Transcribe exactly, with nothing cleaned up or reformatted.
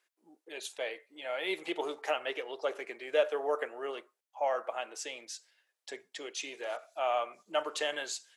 is fake. You know, even people who kind of make it look like they can do that, they're working really hard behind the scenes to to achieve that. Um, number ten is